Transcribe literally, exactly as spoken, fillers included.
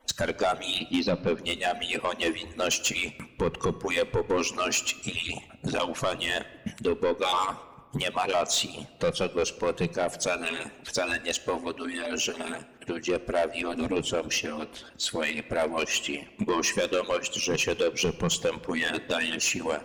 skargami i zapewnieniami o niewinności podkopuje pobożność i zaufanie do Boga, nie ma racji. To, co go spotyka, wcale, wcale nie spowoduje, że ludzie prawi odwrócą się od swojej prawości, bo świadomość, że się dobrze postępuje, daje siłę.